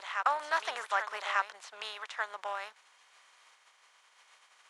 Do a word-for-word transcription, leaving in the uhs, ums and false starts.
Oh, nothing is likely to happen to me, returned the boy.